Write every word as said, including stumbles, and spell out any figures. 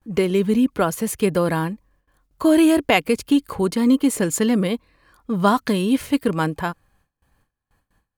Delivery process کے دوران courier package کے کھو جانے کے سلسلے میں واقعی فکر مند تھا۔